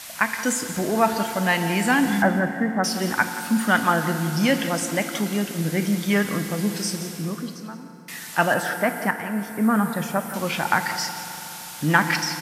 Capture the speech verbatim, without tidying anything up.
Aktes beobachtet von deinen Lesern. Also natürlich hast du den Akt fünfhundert Mal revidiert, du hast lektoriert und redigiert und versucht, es so gut wie möglich zu machen. Aber es steckt ja eigentlich immer noch der schöpferische Akt nackt